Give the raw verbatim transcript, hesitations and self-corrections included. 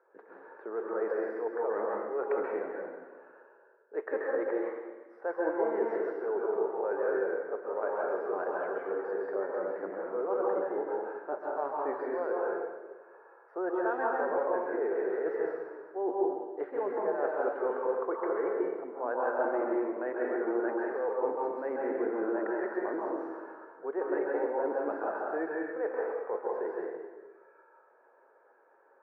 to replace your current working here. It could take several years to build a portfolio of the right sort of size to replace your current income. For a lot of people, that's far too slow. So the challenge I often give is, well, if you want to get out of the job quickly, and by that I mean maybe within the next twelve months, maybe within the next six months, would it make more sense perhaps to flip property?